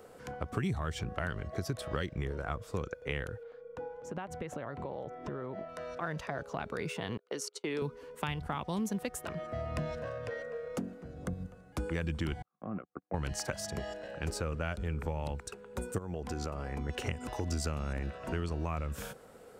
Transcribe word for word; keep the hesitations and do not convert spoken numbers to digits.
a pretty harsh environment because it's right near the outflow of the air. So that's basically our goal through our entire collaboration, is to find problems and fix them. We had to do a ton of performance testing. And so that involved thermal design, mechanical design. There was a lot of